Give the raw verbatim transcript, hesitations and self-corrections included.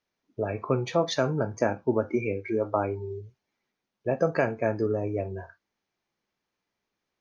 หลายคนชอกช้ำหลังจากอุบัติเหตุเรือใบนี้และต้องการการดูแลอย่างหนัก